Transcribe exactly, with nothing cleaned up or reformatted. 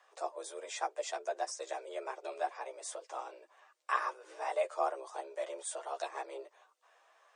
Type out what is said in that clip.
تا حضور شب به شب و دست جمعی مردم در حریم سلطان، اول کار میخوایم بریم سراغ همین